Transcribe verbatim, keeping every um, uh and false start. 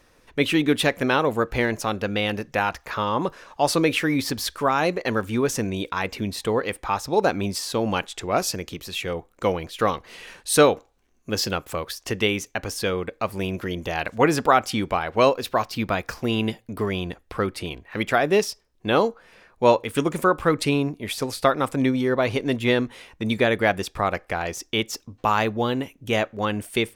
Make sure you go check them out over at parents on demand dot com. Also, make sure you subscribe and review us in the iTunes store if possible. That means so much to us, and it keeps the show going strong. So, listen up, folks. Today's episode of Lean Green Dad. What is it brought to you by? Well, it's brought to you by Clean Green Protein. Have you tried this? No? Well, if you're looking for a protein, you're still starting off the new year by hitting the gym, then you got to grab this product, guys. It's buy one, get one fifty